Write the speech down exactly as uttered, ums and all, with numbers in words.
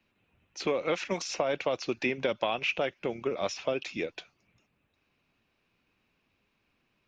Zur Eröffnungszeit war zudem der Bahnsteig dunkel asphaltiert.